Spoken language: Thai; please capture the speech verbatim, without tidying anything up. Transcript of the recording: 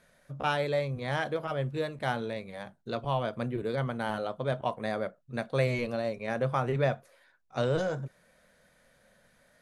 ไปอะไรอย่างเงี้ยด้วยความเป็นเพื่อนกันอะไรอย่างเงี้ยแล้วพอแบบมันอยู่ด้วยกันมานานเราก็แบบออกแนวแบบนักเลงอะไรอย่างเงี้ยด้วยความที่แบบเออ